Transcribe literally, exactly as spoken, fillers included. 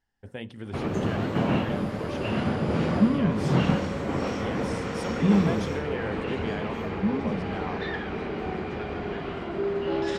Thank you for the super chat. Yes. Yes. Somebody mentioned earlier, maybe I don't remember who it was now.